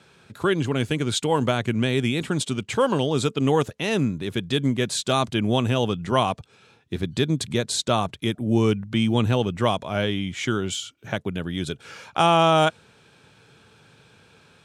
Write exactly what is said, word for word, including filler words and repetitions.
I cringe when I think of the storm back in May. The entrance to the terminal is at the north end. If it didn't get stopped in one hell of a drop, if it didn't get stopped, it would be one hell of a drop. I sure as heck would never use it. Uh...